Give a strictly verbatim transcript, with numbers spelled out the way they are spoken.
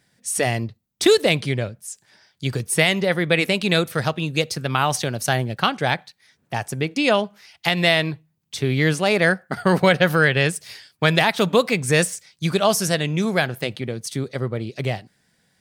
send two thank you notes. You could send everybody a thank you note for helping you get to the milestone of signing a contract. That's a big deal. And then two years later, or whatever it is, when the actual book exists, you could also send a new round of thank you notes to everybody again.